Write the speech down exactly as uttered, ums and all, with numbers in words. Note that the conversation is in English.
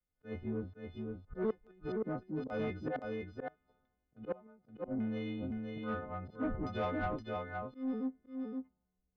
If he was, if he was disgusted by exact, by exact, don't, don't, me, me, doghouse, doghouse.